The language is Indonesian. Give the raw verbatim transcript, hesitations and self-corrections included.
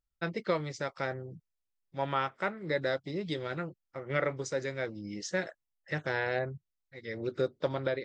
Nanti kalau misalkan mau makan nggak ada apinya gimana? Ngerebus aja nggak bisa, ya kan? Oke, butuh teman dari